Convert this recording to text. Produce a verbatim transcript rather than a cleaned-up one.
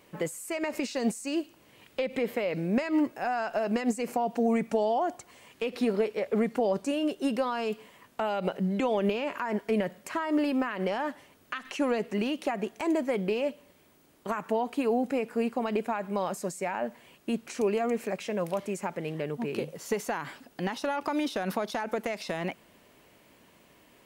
The same efficiency et peut faire même euh, mêmes efforts pour report et qui re reporting il gagne um, données in a timely manner accurately qui at the end of the day rapport qui ou peut écrit comme un département social it truly a reflection of what is happening dans nos pays. Okay, c'est ça. National Commission for Child Protection